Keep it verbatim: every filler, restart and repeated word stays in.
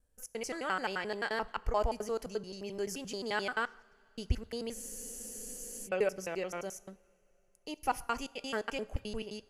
online a proposito di misoginia, i primi infatti anche qui